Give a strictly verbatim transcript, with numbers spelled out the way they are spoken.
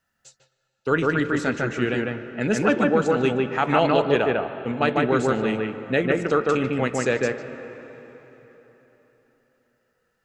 thirty-three percent true shooting, and this, and this might be worse than the league. Have not looked it up. It might be worse than the league. Negative thirteen point six.